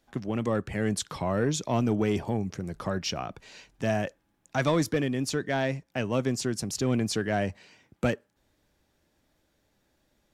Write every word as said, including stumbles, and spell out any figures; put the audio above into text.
of one of our parents' cars on the way home from the card shop that I've always been an insert guy. I love inserts. I'm still an insert guy, but